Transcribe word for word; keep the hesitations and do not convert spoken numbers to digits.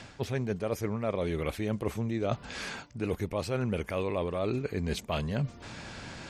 Vamos a intentar hacer una radiografía en profundidad de lo que pasa en el mercado laboral en España.